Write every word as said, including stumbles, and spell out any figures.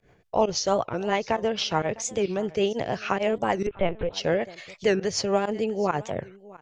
Also, unlike other sharks, they maintain a higher body temperature than the surrounding water.